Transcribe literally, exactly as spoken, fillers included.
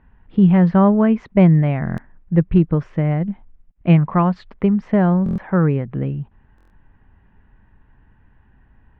"He has always been there," the people said, and crossed themselves hurriedly.